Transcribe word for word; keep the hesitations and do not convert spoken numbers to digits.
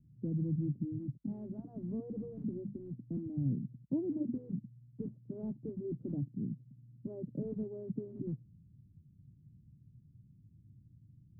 scheduled routines as unavoidable impositions emerge, or they might be destructively productive, like overworking,